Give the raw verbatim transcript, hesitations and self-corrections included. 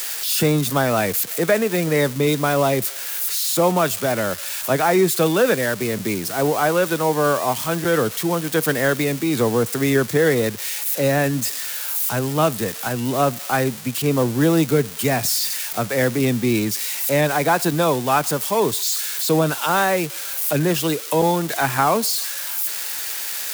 changed my life. If anything, they have made my life so much better. Like, I used to live in Airbnbs. I, I lived in over one hundred or two hundred different Airbnbs over a three-year period, and I loved it. I loved, I became a really good guest of Airbnbs, and I got to know lots of hosts. So when I initially owned a house,